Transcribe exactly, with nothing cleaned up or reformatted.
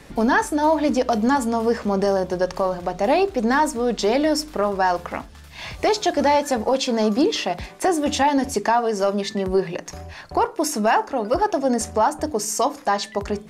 У нас на огляді одна з нових моделей додаткових батарей під назвою Gelios Pro Velcro. Те, що кидається в очі найбільше, це, звичайно, цікавий зовнішній вигляд. Корпус Velcro виготовлений з пластику з soft touch покриттям.